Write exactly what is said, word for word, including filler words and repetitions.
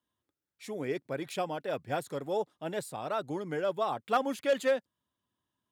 શું એક પરીક્ષા માટે અભ્યાસ કરવો અને સારા ગુણ મેળવવા આટલા મુશ્કેલ છે?